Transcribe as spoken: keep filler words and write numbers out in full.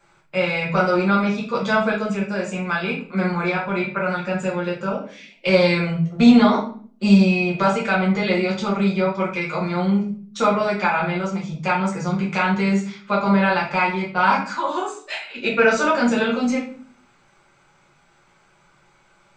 eh, cuando vino a México. Yo no fui al concierto de Saint Malik, me moría por ir, pero no alcancé boleto. Eh, vino y básicamente le dio chorrillo porque comió un chorro de caramelos mexicanos que son picantes, fue a comer a la calle tacos, y pero solo canceló el concierto.